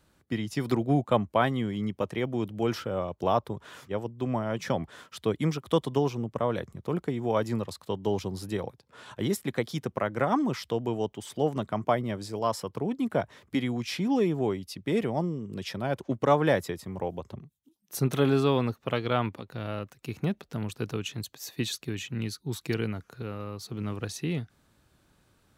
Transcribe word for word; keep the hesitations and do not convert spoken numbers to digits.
перейти в другую компанию и не потребуют больше оплату. Я вот думаю о чем? Что им же кто-то должен управлять, не только его один раз кто-то должен сделать. А есть ли какие-то программы, чтобы вот условно компания взяла сотрудника, переучила его, и теперь он начинает управлять этим роботом? Централизованных программ пока таких нет, потому что это очень специфический, очень узкий рынок, особенно в России.